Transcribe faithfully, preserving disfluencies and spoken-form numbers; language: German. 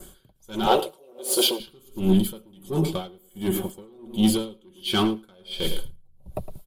Seine antikommunistischen Schriften lieferten die Grundlage für die Verfolgung dieser durch Chiang Kai-shek.